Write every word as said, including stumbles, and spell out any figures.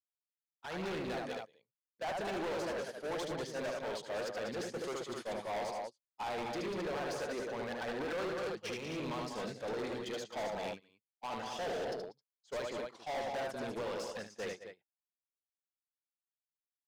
I knew nothing. Bethany Willis had to force me to send out postcards. I missed the first two phone calls. I didn't even know how to set the appointment. I literally put Jamie Munson, the lady who just called me, on hold so I could call Bethany Willis and say,